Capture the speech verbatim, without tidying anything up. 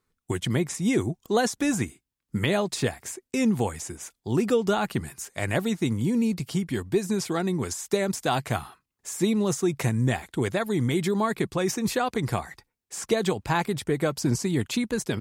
which makes you less busy. Mail checks, invoices, legal documents, and everything you need to keep your business running with Stamps dot com. Seamlessly connect with every major marketplace and shopping cart. Schedule package pickups and see your cheapest and